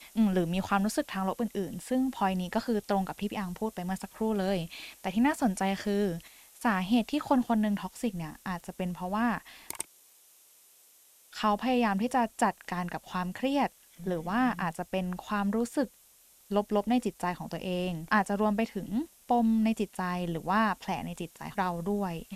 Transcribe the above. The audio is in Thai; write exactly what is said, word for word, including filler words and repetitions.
หรือมีความรู้สึกทางลบอื่นๆซึ่งพอยนี้ก็คือตรงกับที่พี่อังพูดไปเมื่อสักครู่เลยแต่ที่น่าสนใจคือสาเหตุที่คนคนหนึ่งท็อกซิกเนี่ยอาจจะเป็นเพราะว่าเขาพยายามที่จะจัดการกับความเครียดหรือว่าอาจจะเป็นความรู้สึกลบๆในจิตใจของตัวเองอาจจะรวมไปถึงปมในจิตใจหรือว่าแผลในจิตใจเราด้วย